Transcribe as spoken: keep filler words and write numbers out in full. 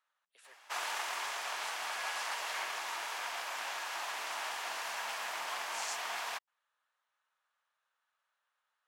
If it